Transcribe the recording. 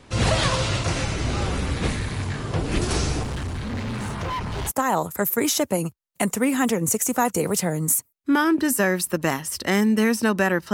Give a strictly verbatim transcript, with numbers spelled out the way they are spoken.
Style for free shipping and three sixty-five day returns. Mom deserves the best, and there's no better place